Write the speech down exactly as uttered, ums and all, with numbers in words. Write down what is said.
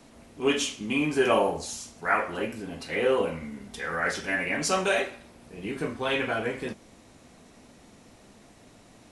Which means it'll sprout legs and a tail and terrorize Japan again someday? And you complain about inconsistent